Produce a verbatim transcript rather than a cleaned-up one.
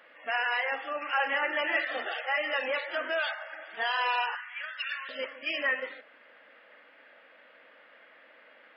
فيصوم لأن لم يستطع، فإن لم يستطع فيطعم ستين مسكينا.